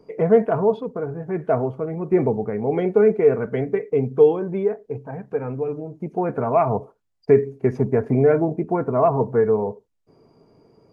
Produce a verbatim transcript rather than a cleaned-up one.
Es ventajoso, pero es desventajoso al mismo tiempo, porque hay momentos en que de repente en todo el día estás esperando algún tipo de trabajo, se- que se te asigne algún tipo de trabajo, pero